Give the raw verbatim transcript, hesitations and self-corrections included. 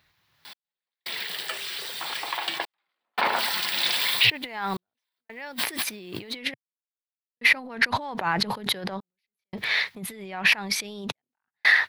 是这样的，反正自己尤其是生活之后吧，就会觉得你自己要上心一点。